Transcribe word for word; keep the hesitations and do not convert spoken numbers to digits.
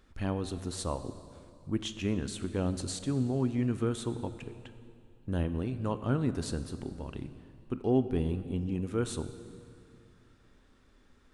Powers of the soul, which genus regards a still more universal object, namely not only the sensible body, but all being in universal.